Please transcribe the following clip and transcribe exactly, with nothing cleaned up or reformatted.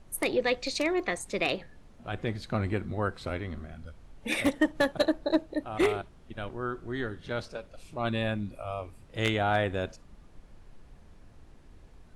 that you'd like to share with us today? I think it's going to get more exciting, Amanda. uh, you know, we're we are just at the front end of A I that